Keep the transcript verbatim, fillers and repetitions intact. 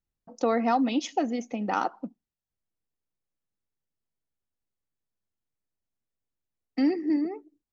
ator realmente fazia stand-up? Uhum.